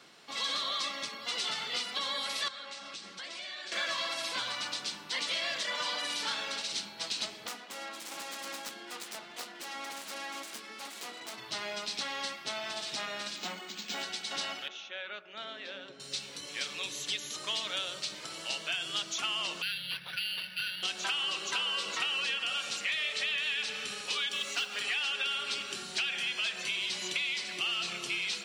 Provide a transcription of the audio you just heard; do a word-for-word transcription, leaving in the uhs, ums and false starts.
Родная, вернусь не скоро. О, Белла, чао, Белла, чао, чао, чао, я на рассвете уйду с отрядом Гарибальдийских маркиз.